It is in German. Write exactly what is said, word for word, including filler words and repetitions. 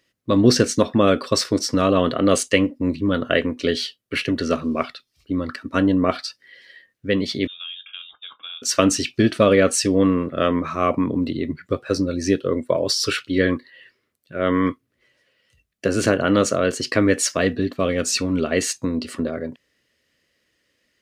man muss jetzt nochmal crossfunktionaler und anders denken, wie man eigentlich bestimmte Sachen macht, wie man Kampagnen macht. Wenn ich eben zwanzig Bildvariationen ähm, haben, um die eben hyperpersonalisiert irgendwo auszuspielen, ähm, das ist halt anders, als ich kann mir zwei Bildvariationen leisten, die von der Agentur